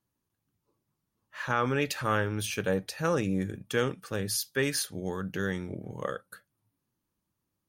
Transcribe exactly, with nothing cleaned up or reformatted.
How many times should I tell you don't play Spacewar during work?